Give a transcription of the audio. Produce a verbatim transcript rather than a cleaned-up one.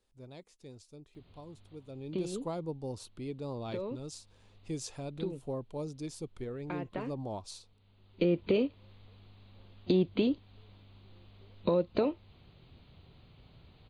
The next instant he pounced with an indescribable speed and lightness, his head and forepaws disappearing into the moss. Ete, iti, oto,